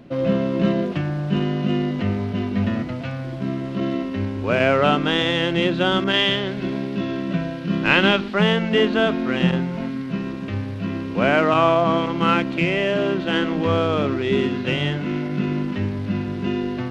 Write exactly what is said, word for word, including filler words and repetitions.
Where a man is a man and a friend is a friend, where all my cares and worries end.